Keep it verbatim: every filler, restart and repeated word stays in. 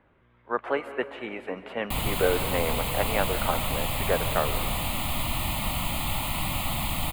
Replace the T's in Tim Tebow's name with any other consonant to get a Charlie.